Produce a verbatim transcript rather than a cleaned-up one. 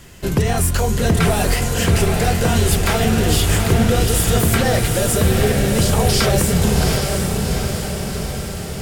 Der ist komplett wack, klingt gar gar nicht peinlich. Bruder, das ist der Fleck, wer sein Leben nicht auch scheiße, du